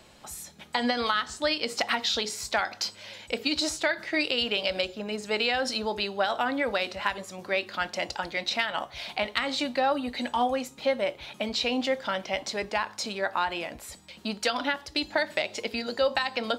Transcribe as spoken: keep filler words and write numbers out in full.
And then lastly is to actually start. If you just start creating and making these videos, you will be well on your way to having some great content on your channel. And as you go, you can always pivot and change your content to adapt to your audience. You don't have to be perfect. If you go back and look